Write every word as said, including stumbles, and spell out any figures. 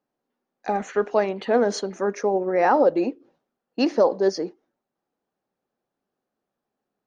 After playing tennis in virtual reality, he felt dizzy.